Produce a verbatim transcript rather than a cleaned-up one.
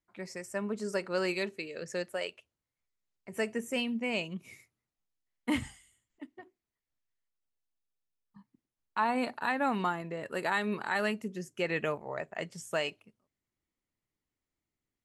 system, which is like really good for you. So it's like it's like the same thing. I I don't mind it. Like I'm I like to just get it over with. I just like